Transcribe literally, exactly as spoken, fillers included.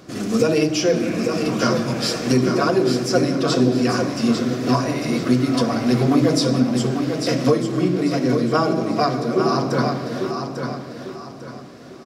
Da Lecce, dell'Italia, dell'Insarento siamo piatti, no? E quindi insomma, le comunicazioni non sono comunicazioni. E poi qui prima di arrivare da una parte all'altra